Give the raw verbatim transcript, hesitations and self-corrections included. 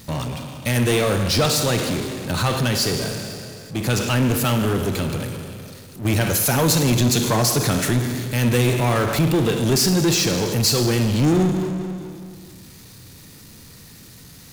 Bond. And they are just like you. Now, how can I say that? Because I'm the founder of the company. We have a thousand agents across the country, and they are people that listen to this show, and so when you